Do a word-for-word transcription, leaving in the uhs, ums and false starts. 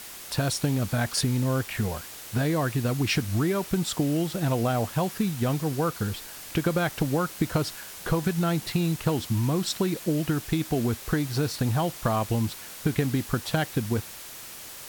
testing a vaccine or a cure. They argue that we should reopen schools and allow healthy younger workers to go back to work because COVID nineteen kills mostly older people with pre-existing health problems who can be protected with